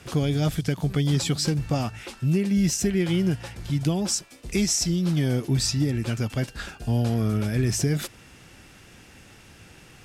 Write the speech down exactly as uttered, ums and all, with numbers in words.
Le chorégraphe est accompagné sur scène par Nelly Célérine qui danse et signe aussi. Elle est interprète en L S F.